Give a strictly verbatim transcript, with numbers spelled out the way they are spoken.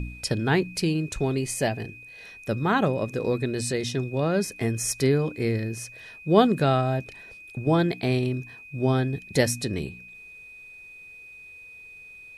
to nineteen twenty-seven. The motto of the organization was and still is one God, one aim, one destiny.